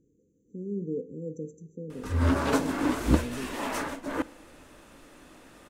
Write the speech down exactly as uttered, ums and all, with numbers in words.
How do I justify that?